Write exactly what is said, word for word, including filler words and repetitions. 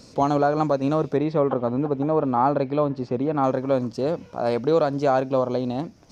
போன விளாக்லாம் பார்த்தீங்கன்னா ஒரு பெரிய சோல் இருக்கும். அது வந்து பார்த்திங்கன்னா ஒரு நாலரை கிலோ வந்துச்சு, சரியா நாலரை கிலோ இருந்துச்சு. எப்படியும் ஒரு அஞ்சு ஆறு கிலோ ஒரு லைனு.